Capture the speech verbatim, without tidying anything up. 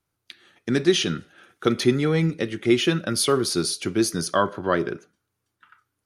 In addition, continuing education and services to business are provided.